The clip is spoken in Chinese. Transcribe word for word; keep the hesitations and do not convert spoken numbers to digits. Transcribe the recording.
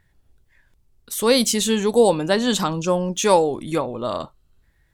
所以其实如果我们在日常中就有了